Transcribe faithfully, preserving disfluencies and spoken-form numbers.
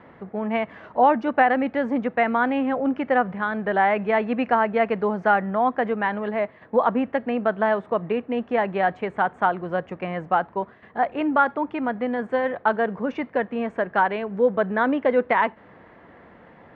महत्वपूर्ण है और जो पैरामीटर्स हैं, जो पैमाने हैं, उनकी तरफ ध्यान दिलाया गया। ये भी कहा गया कि दो हज़ार नौ का जो मैनुअल है वो अभी तक नहीं बदला है, उसको अपडेट नहीं किया गया। छः सात साल गुजर चुके हैं इस बात को। इन बातों के मद्देनज़र अगर घोषित करती हैं सरकारें वो बदनामी का जो टैग